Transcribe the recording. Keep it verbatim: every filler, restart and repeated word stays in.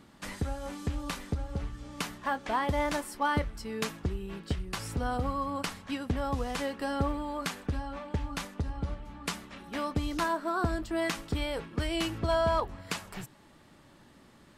I bite and I swipe to lead you slow. You've nowhere to go. You'll be my hundredth killing blow.